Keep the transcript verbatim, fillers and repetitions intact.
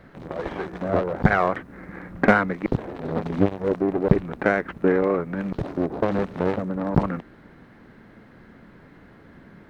Like I said, now the house, time to get it, will be waiting the tax bill, and then we'll fund it coming on and